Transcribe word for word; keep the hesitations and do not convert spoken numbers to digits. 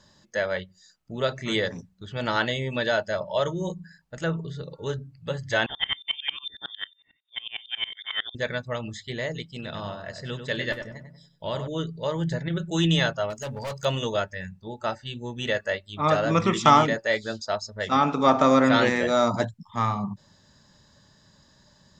है भाई, पूरा क्लियर। तो उसमें नहाने में भी मजा आता है। और वो मतलब उस, वो बस जाने करना थोड़ा मुश्किल है, लेकिन अ, ऐसे लोग चले जाते हैं। और वो और वो झरने पे कोई नहीं आता, मतलब बहुत कम लोग आते हैं, तो वो काफी वो भी रहता है कि हाँ ज्यादा मतलब भीड़ भी नहीं शांत रहता है, एकदम साफ सफाई भी। शांत वातावरण शांत है। रहेगा। अच- हाँ